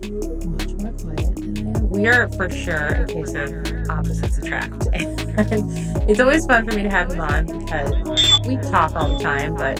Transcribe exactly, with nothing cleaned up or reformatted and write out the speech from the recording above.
much more quiet than I am. We are for sure a case of opposites attract. It's always fun for me to have him on because we talk all the time, but